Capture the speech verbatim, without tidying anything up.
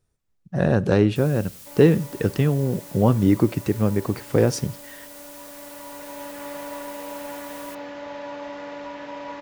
É, daí já era. Te- Eu tenho um, um amigo que teve um amigo que foi assim.